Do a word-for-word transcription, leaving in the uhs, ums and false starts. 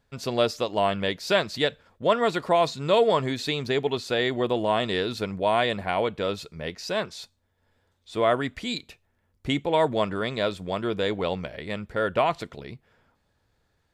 unless that line makes sense. Yet one runs across no one who seems able to say where the line is and why and how it does make sense. So I repeat, people are wondering, as wonder they well may, and paradoxically,